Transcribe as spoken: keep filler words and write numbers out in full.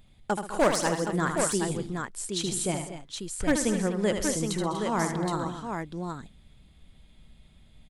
Of course I would not see him, she said, pursing her lips into a hard line.